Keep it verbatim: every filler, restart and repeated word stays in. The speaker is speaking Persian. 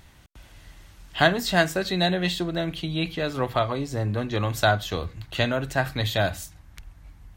هنوز چند سطری ننوشته بودم که یکی از رفقای زندان جلوم سبز شد. کنار تخت نشست.